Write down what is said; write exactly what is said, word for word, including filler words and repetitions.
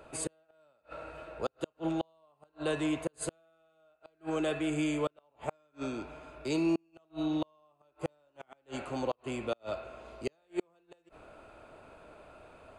واتقوا الله الذي تساءلون به والأرحام إن الله كان عليكم رقيبا.